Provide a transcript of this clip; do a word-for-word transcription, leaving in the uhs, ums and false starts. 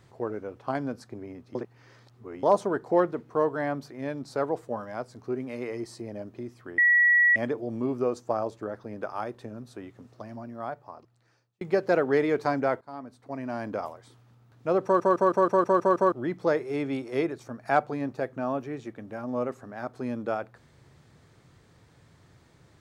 record it at a time that's convenient to you. We'll also record the programs in several formats, including A A C and M P three, and it will move those files directly into iTunes so you can play them on your iPod. You can get that at radio time dot com. It's twenty-nine dollars. Another pro, pro, pro, pro, pro, pro, pro, pro, Replay A V eight. It's from Applian Technologies. You can download it from applian dot com.